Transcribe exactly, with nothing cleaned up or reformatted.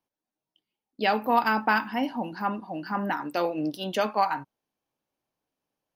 有個亞伯喺紅磡紅磡南道唔見左個銀